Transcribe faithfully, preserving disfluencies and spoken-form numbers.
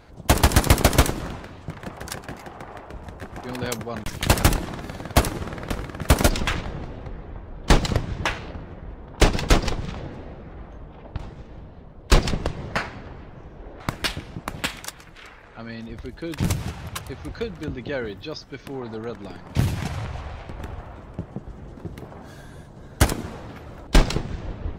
You only have one. I mean, if we could, if we could build a garage just before the red line.